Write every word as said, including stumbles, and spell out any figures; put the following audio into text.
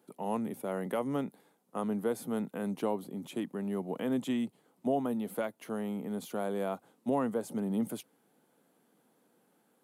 on, if they're in government, um, investment and jobs in cheap renewable energy, more manufacturing in Australia, more investment in infrastructure.